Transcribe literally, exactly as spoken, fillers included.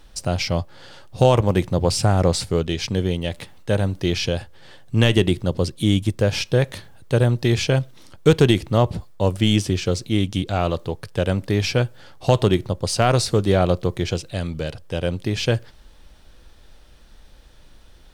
harmadik nap a szárazföld és növények teremtése, negyedik nap az égi testek teremtése, ötödik nap a víz és az égi állatok teremtése, hatodik nap a szárazföldi állatok és az ember teremtése,